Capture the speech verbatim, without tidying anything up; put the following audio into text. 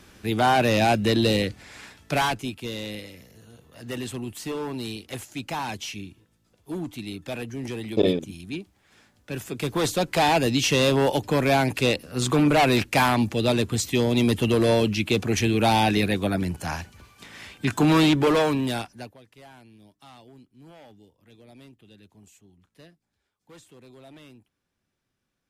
Arrivare a delle pratiche, a delle soluzioni efficaci, utili per raggiungere gli obiettivi. Perché questo accada, dicevo, occorre anche sgombrare il campo dalle questioni metodologiche, procedurali e regolamentari. Il Comune di Bologna da qualche anno ha un nuovo regolamento delle consulte. Questo regolamento